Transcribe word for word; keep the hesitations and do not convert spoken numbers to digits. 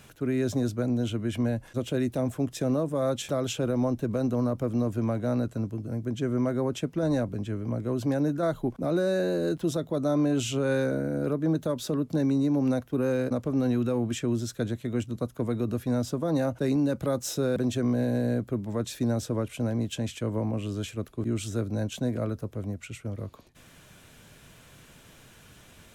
który jest niezbędny, żebyśmy zaczęli tam funkcjonować. Dalsze remonty będą na pewno wymagane. Ten budynek będzie wymagał ocieplenia, będzie wymagał zmiany dachu, ale tu zakładamy, że robimy to absolutne minimum, na które na pewno nie udałoby się uzyskać jakiegoś dodatkowego dofinansowania. Te inne prace będziemy próbować sfinansować przynajmniej częściowo, może ze środków już zewnętrznych, ale to pewnie w przyszłym roku.